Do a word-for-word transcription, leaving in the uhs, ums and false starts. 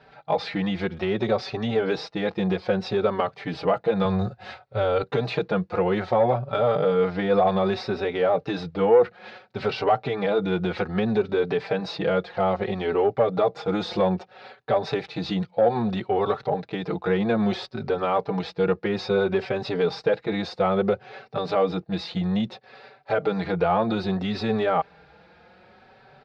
Als je niet verdedigt, als je niet investeert in defensie, dan maakt je zwak en dan uh, kun je ten prooi vallen. Hè. Uh, vele analisten zeggen, ja, het is door de verzwakking, hè, de, de verminderde defensieuitgaven in Europa, dat Rusland kans heeft gezien om die oorlog te ontketen. Oekraïne moest, de NATO moest de Europese defensie veel sterker gestaan hebben, dan zouden ze het misschien niet hebben gedaan. Dus in die zin, ja...